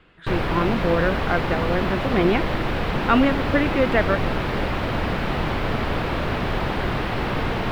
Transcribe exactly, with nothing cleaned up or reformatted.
Actually on the border of Delaware and Pennsylvania. Um, we have a pretty good diver